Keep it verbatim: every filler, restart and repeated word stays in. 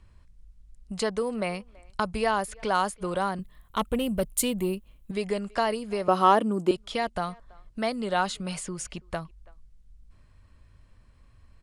ਜਦੋਂ ਮੈਂ ਅਭਿਆਸ ਕਲਾਸ ਦੌਰਾਨ ਆਪਣੇ ਬੱਚੇ ਦੇ ਵਿਘਨਕਾਰੀ ਵਿਵਹਾਰ ਨੂੰ ਦੇਖਿਆ ਤਾਂ ਮੈਂ ਨਿਰਾਸ਼ ਮਹਿਸੂਸ ਕੀਤਾ।